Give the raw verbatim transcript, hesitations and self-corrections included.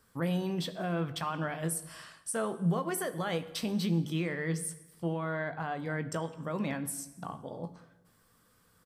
range of genres. So what was it like changing gears for uh, your adult romance novel?